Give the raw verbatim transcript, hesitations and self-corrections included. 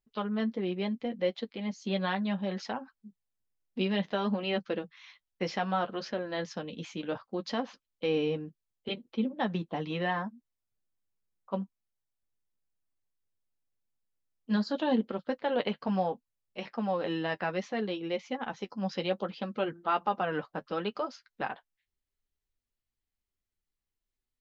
actualmente viviente. De hecho, tiene cien años él ya. Vive en Estados Unidos, pero se llama Russell Nelson. Y si lo escuchas, eh, ti- tiene una vitalidad. com- Nosotros el profeta lo- es como, es como la cabeza de la iglesia, así como sería, por ejemplo, el papa para los católicos. Claro.